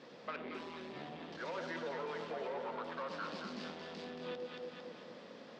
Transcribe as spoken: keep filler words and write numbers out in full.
The only people really pulled over were truckers.